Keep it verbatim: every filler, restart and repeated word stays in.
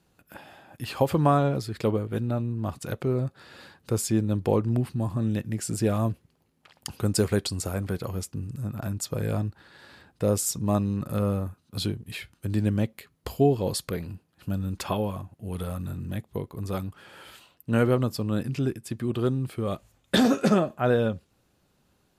ich hoffe mal, also ich glaube, wenn, dann macht's Apple, dass sie einen bold Move machen nächstes Jahr. Könnte es ja vielleicht schon sein, vielleicht auch erst in, in ein, zwei Jahren, dass man, äh, also ich, wenn die eine Mac Pro rausbringen, ich meine einen Tower oder einen MacBook und sagen, naja, wir haben jetzt so eine Intel-C P U drin für alle